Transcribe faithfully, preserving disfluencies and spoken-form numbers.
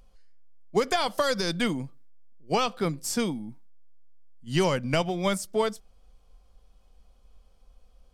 Without further ado, welcome to your number one sports